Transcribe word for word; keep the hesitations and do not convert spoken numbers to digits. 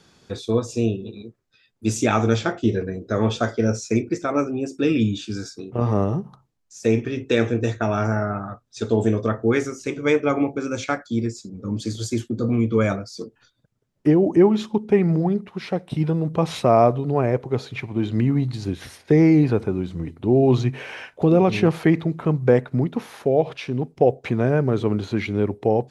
Eu sou, assim, viciado na Shakira, né? Então, a Shakira sempre está nas minhas playlists, assim. Aham. Sempre tento intercalar, se eu tô ouvindo outra coisa, sempre vai entrar alguma coisa da Shakira, assim. Então, não sei se você escuta muito ela, assim. Eu, eu escutei muito Shakira no passado, numa época assim, tipo dois mil e dezesseis até dois mil e doze, quando ela tinha Uhum. feito um comeback muito forte no pop, né? Mais ou menos esse gênero pop.